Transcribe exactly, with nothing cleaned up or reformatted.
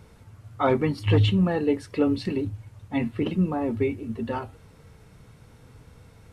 I've been stretching my legs clumsily and feeling my way in the dark.